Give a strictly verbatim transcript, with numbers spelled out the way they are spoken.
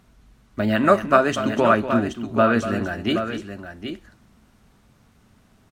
Baina nork babestuko gaitu babesleengandik?